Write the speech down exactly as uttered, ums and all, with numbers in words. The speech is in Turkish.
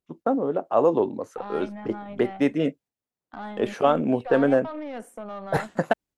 Tutam öyle alal olması öz Aynen bek öyle. beklediğin E, Aynen. şu an Sen şu an muhtemelen yapamıyorsun onu.